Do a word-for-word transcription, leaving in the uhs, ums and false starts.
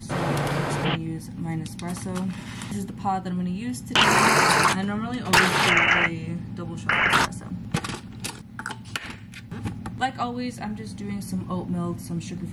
So I'm going to use my Nespresso. This is the pod that I'm going to use today. I normally always do a double shot espresso. Like always, I'm just doing some oat milk, some sugar